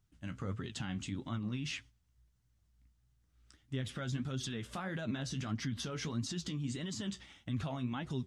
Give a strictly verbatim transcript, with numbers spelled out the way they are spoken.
an appropriate time to unleash. The ex-president posted a fired-up message on Truth Social insisting he's innocent and calling Michael